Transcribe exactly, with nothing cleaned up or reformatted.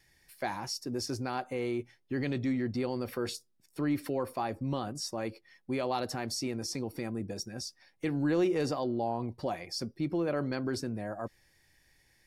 fast. This is not a, you're going to do your deal in the first three, four, five months, like we a lot of times see in the single family business. It really is a long play. So people that are members in there are